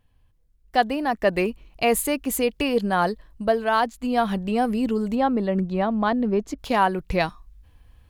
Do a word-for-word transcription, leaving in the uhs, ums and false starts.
ਕਦੇ ਨਾ ਕਦੇ ਐਸੇ ਕਿਸੇ ਢੇਰ ਨਾਲ ਬਲਰਾਜ ਦੀਆਂ ਹੱਡੀਆਂ ਵੀ ਰੁਲਦੀਆਂ ਮਿਲਣਗੀਆਂ ਮਨ ਵਿਚ ਖਿਆਲ ਉੱਠਿਆ.